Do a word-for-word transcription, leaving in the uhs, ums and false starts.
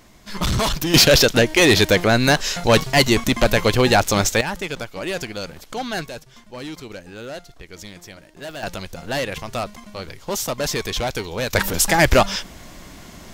Ti is esetleg kérdésetek lenne, vagy egyéb tippetek, hogy hogy játszom ezt a játékot, akkor írjatok ide arra egy kommentet, vagy YouTube-ra egy levelet, jötték az e-mail címre egy levelet, amit a leírásban talált, vagy hosszabb beszélt és vártok, hogy jöjjetek fel Skype-ra.